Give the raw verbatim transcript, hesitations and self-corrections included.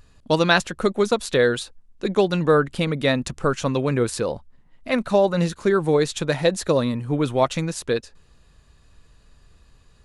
While the master cook was upstairs, the golden bird came again to perch on the windowsill, and called in his clear voice to the head scullion who was watching the spit.